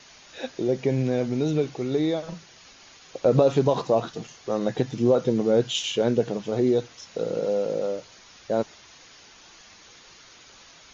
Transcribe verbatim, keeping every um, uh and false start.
لكن بالنسبة للكلية بقى في ضغط أكتر، لأنك أنت دلوقتي ما بقتش عندك رفاهية. آه، يعني